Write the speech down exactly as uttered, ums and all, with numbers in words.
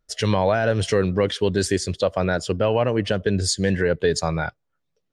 Jamal Adams, Jordan Brooks. We'll just see some stuff on that. So, Bell, why don't we jump into some injury updates on that?